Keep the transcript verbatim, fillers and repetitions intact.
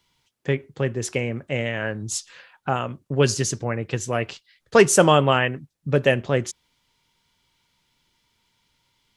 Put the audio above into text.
pick, played this game and um, was disappointed because like played some online, but then played